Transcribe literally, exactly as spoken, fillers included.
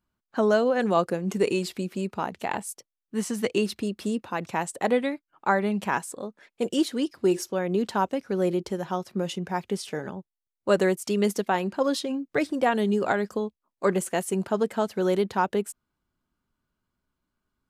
Hello and welcome to the H P P podcast. This is the H P P podcast editor, Arden Castle, and each week we explore a new topic related to the Health Promotion Practice Journal. Whether it's demystifying publishing, breaking down a new article, or discussing public health related topics,